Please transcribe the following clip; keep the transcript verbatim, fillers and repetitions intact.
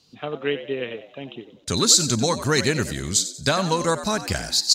Have a great day ahead. Thank you. To listen to more great interviews, download our podcasts.